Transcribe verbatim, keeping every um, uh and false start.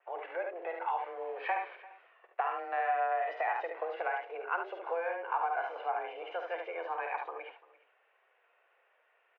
und würden den auf den Chef, dann äh, ist der erste Impuls vielleicht, ihn anzubrüllen, aber das ist wahrscheinlich nicht das Richtige, sondern erstmal mich.